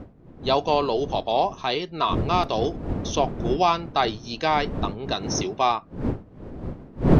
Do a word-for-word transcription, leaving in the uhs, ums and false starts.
有個老婆婆喺南丫島索罟灣第二街等緊小巴。